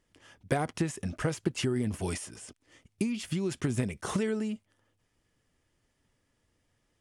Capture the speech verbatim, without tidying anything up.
Baptist and Presbyterian voices. Each view is presented clearly